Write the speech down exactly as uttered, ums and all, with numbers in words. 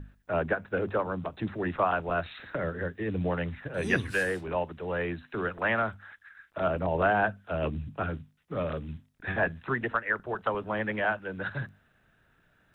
Uh, got to the hotel room about two forty-five last or in the morning uh, yesterday with all the delays through Atlanta uh, and all that. Um, I um, had three different airports I was landing at, and